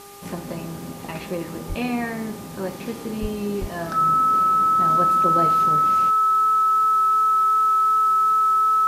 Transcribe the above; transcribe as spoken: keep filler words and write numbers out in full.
Something actuated with air, electricity, um, now what's the life force?